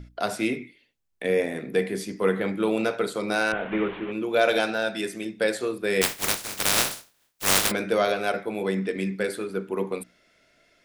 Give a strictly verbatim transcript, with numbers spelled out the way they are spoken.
así, eh, de que si, por ejemplo, una persona, digo, si un lugar gana diez mil pesos de puras entradas, probablemente va a ganar como veinte mil pesos de puro consumo.